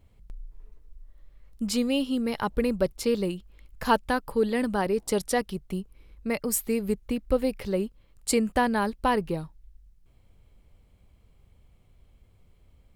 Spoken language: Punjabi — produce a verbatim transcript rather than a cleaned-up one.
ਜਿਵੇਂ ਹੀ ਮੈਂ ਆਪਣੇ ਬੱਚੇ ਲਈ ਖਾਤਾ ਖੋਲ੍ਹਣ ਬਾਰੇ ਚਰਚਾ ਕੀਤੀ, ਮੈਂ ਉਸ ਦੇ ਵਿੱਤੀ ਭਵਿੱਖ ਲਈ ਚਿੰਤਾ ਨਾਲ ਭਰ ਗਿਆ।